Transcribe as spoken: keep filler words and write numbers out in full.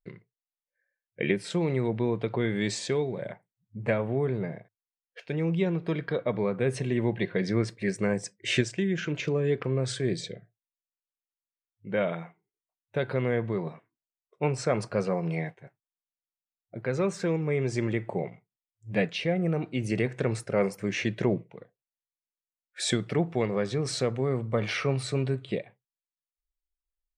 Лицо у него было такое веселое, довольное, что Нилгену только обладателя его приходилось признать счастливейшим человеком на свете. Да, так оно и было. Он сам сказал мне это. Оказался он моим земляком, датчанином и директором странствующей труппы. Всю труппу он возил с собой в большом сундуке.